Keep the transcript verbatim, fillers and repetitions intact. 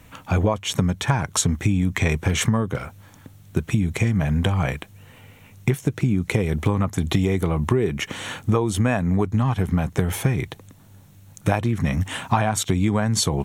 I watched them attack some P U K Peshmerga. The P U K men died. If the P U K had blown up the Diagala Bridge, those men would not have met their fate. That evening, I asked a U N soldier